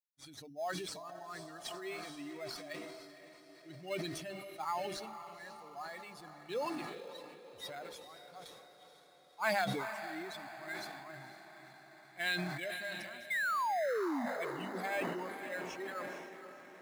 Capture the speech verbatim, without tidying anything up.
This is the largest online nursery in the U S A, with more than ten thousand plant varieties and millions of satisfied customers. I have their trees and plants in my home, and they're fantastic. Have you had your fair share of